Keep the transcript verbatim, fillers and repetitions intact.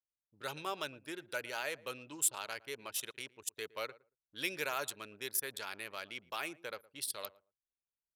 برہما مندر دریائے بندوسارا کے مشرقی پشتے پر لنگ راج مندر سے جانے والی بائیں طرف کی سڑک